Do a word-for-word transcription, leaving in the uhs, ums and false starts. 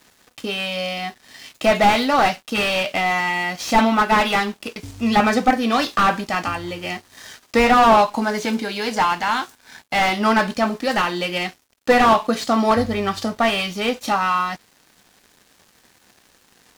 che, che è bello è che eh, siamo magari anche, la maggior parte di noi abita ad Alleghe, però come ad esempio io e Giada eh, non abitiamo più ad Alleghe, però questo amore per il nostro paese ci ha...